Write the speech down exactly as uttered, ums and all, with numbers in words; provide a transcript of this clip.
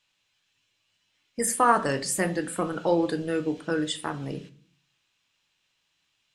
His father descended from an old and noble Polish family.